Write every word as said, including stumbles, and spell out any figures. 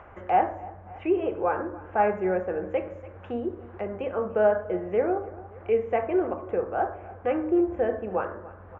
S three eight one five zero seven six P and date of birth is zero is second of October nineteen thirty one.